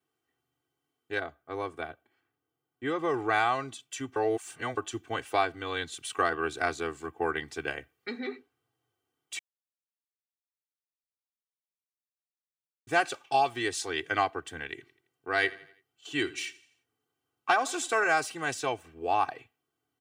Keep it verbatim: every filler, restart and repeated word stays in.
Yeah, I love that. You have around two or two point five million subscribers as of recording today. Mm-hmm. That's obviously an opportunity, right? Huge. I also started asking myself why.